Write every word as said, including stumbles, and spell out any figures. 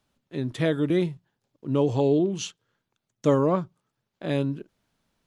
integrity, no holes, thorough, and